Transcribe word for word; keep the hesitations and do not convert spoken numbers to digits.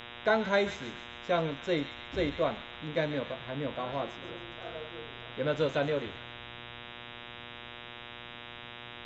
刚开始像这这一段应该没有还没有高画质的，有没有？只有三六零。